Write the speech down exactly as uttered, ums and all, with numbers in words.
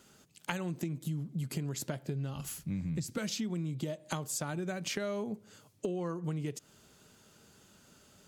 I don't think you, you can respect enough, mm-hmm. especially when you get outside of that show or when you get to